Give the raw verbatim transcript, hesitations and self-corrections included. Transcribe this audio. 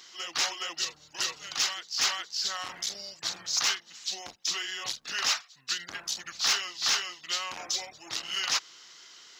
Let roll that whip, whip. Watch, watch how I move on the stick before I play up here. Been hit with the feels, feels, but I don't walk with a limp.